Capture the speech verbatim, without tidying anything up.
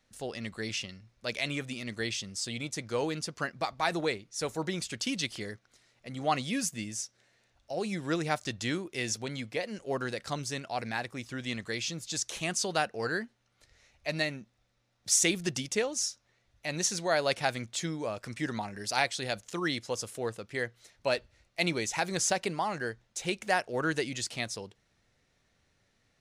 full integration, like any of the integrations. So you need to go into print. But by the way, so if we're being strategic here and you want to use these, all you really have to do is when you get an order that comes in automatically through the integrations, just cancel that order and then save the details. And this is where I like having two uh, computer monitors. I actually have three plus a fourth up here. But anyways, having a second monitor, take that order that you just canceled,